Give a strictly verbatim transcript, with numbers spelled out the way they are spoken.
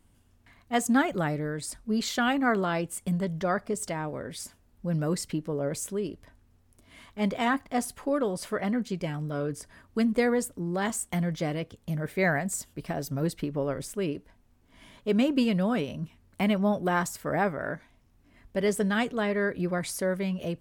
As nightlighters, we shine our lights in the darkest hours, when most people are asleep, and act as portals for energy downloads when there is less energetic interference because most people are asleep. It may be annoying, and it won't last forever, but as a nightlighter, you are serving a